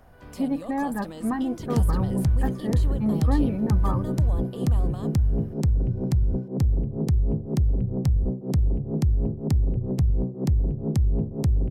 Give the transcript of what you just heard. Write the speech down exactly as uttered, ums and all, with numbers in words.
To declare that Manitoba would assist in bringing about number one email map.